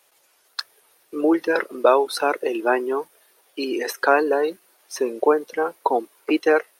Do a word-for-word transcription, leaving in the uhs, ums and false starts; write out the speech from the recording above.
Mulder va a usar el baño y Scully se encuentra con Peter.